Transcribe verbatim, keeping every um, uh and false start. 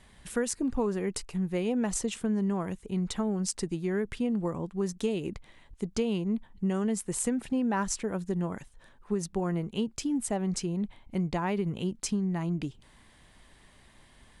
The first composer to convey a message from the north in tones to the European world was Gade, the Dane known as the Symphony Master of the North, who was born in eighteen seventeen and died in eighteen ninety.